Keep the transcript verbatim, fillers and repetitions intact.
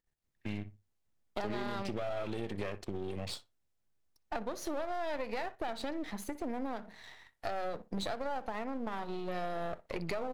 مم. قولي لي انت انا بقى ليه رجعتي مصر؟ بص، هو انا رجعت عشان حسيت ان انا آه، مش قادرة اتعامل مع ال- الجو